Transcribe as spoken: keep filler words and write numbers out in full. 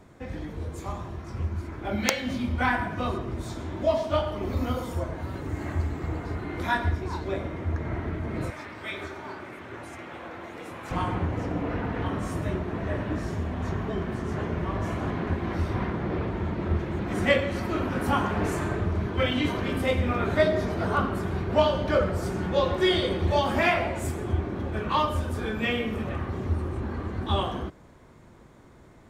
A mangy bag of bones, washed up from who knows where, padded his way. Great, tired, unstable levels towards his own master. His head was full of the times when he used to be taken on adventures to hunt wild goats, or deer, or hares, in answer to the name Ah.